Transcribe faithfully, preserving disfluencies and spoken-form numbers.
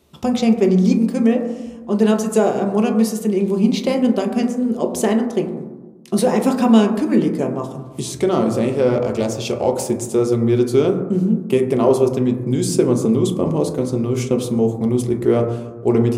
Nachbarn geschenkt, weil die lieben Kümmel. Und dann haben sie jetzt einen Monat, müssen sie es dann irgendwo hinstellen und dann können sie ihn abseihen und trinken. Also einfach kann man Kümmellikör machen. Ist, genau, ist eigentlich ein, ein klassischer Angesetzter, sagen wir dazu. Mhm. Geht genauso was mit Nüsse, wenn du einen Nussbaum hast, kannst du einen Nussschnaps machen, einen Nusslikör oder mit